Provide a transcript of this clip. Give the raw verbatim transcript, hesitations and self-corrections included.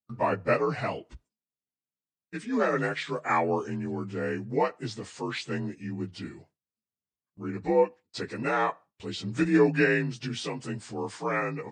by BetterHelp. If you had an extra hour in your day, what is the first thing that you would do? Read a book, take a nap, play some video games, do something for a friend.